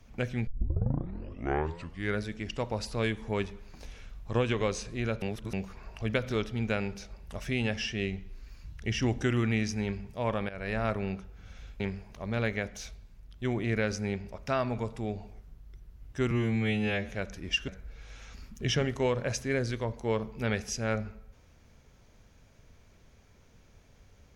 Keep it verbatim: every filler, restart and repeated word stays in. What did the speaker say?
Nekünk látjuk, érezzük és tapasztaljuk, hogy ragyog az életünk, hogy betölt mindent a fényesség, és jó körülnézni arra, merre járunk, a meleget, jó érezni a támogató körülményeket, és, és amikor ezt érezzük, akkor nem egyszer